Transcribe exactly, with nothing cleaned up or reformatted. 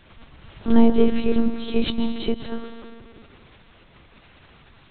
найди фильм хищная птица.